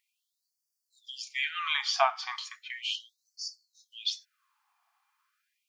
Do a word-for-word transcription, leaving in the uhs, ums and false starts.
It is the only such institution in South East Europe.